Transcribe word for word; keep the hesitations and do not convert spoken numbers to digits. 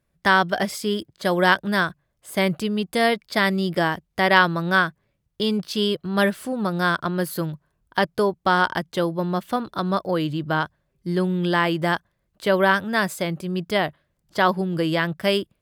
ꯇꯥꯕ ꯑꯁꯤ ꯆꯥꯎꯔꯥꯛꯅ ꯁꯦꯟꯇꯤꯃꯤꯇꯔ ꯆꯅꯤꯒ ꯇꯔꯥꯃꯉꯥ ꯏꯟꯆꯤ ꯃꯔꯐꯨꯃꯉꯥ ꯑꯃꯁꯨꯡ ꯑꯇꯣꯞꯄ ꯑꯆꯧꯕ ꯃꯐꯝ ꯑꯃ ꯑꯣꯏꯔꯤꯕ ꯂꯨꯡ ꯂꯥꯏꯗ ꯆꯥꯎꯔꯥꯛꯅ ꯁꯦꯟꯇꯤꯃꯤꯇꯔ ꯆꯍꯨꯝꯒ ꯌꯥꯡꯈꯩ